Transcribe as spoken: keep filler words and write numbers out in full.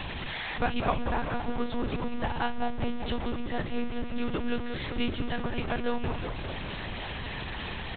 Và hy vọng là các cô chú thì cũng đã mang đến cho chúng ta thêm nhiều động lực để chúng ta có thể bắt đầu một